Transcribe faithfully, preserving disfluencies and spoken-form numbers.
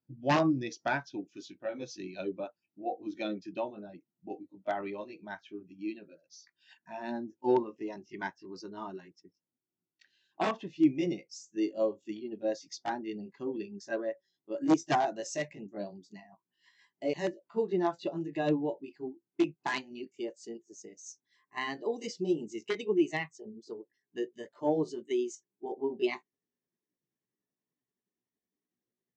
won this battle for supremacy over what was going to dominate what we call baryonic matter of the universe, and all of the antimatter was annihilated. After a few minutes the, of the universe expanding and cooling, so we're, we're at least out of the second realms now, it had cooled enough to undergo what we call Big Bang nuclear synthesis. And all this means is getting all these atoms, or the, the cores of these, what will be